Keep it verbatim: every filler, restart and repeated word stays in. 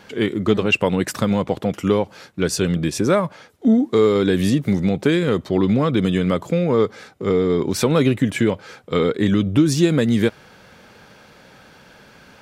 et Godrèche, pardon, extrêmement importante lors de la cérémonie des Césars, ou euh, la visite mouvementée, pour le moins, d'Emmanuel Macron euh, euh, au Salon de l'Agriculture. Euh, et le deuxième anniversaire